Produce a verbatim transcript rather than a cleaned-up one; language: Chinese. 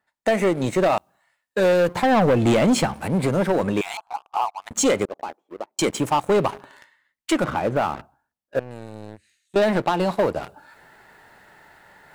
但是你知道，呃，他让我联想吧，你只能说我们联想啊，我们借这个话题吧，借题发挥吧。这个孩子啊，嗯、呃，虽然是八零后的。